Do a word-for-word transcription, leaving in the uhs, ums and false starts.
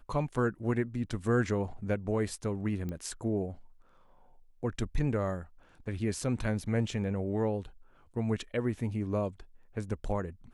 comfort would it be to Virgil that boys still read him at school, or to Pindar that he is sometimes mentioned in a world from which everything he loved has departed?